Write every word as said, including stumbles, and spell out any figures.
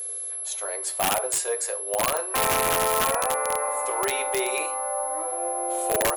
Strings five and six at one, three B, four